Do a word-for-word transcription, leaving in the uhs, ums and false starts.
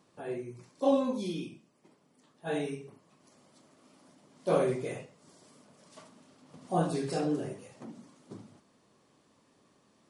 係公義，係對嘅，按照真理嘅。